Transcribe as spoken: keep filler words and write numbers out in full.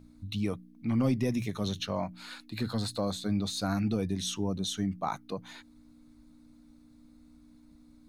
Dio, non ho idea di che cosa c'ho, di che cosa sto, sto indossando e del suo, del suo impatto.